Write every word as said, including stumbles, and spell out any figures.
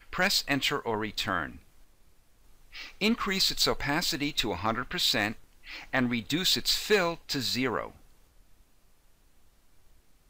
Press Enter or Return. Increase its opacity to one hundred percent and reduce its fill to zero.